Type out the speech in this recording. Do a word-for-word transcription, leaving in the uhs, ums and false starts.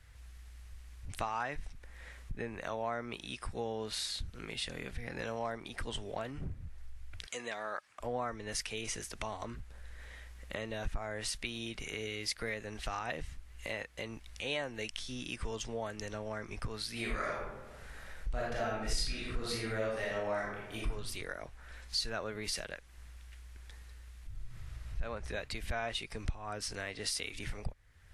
five, then alarm equals, let me show you over here, then alarm equals one, and our alarm in this case is the bomb, and if our speed is greater than five, and and, and the key equals one, then alarm equals zero. But um, if speed equals zero, then alarm equals zero. So that would reset it. If I went through that too fast, you can pause, and I just saved you from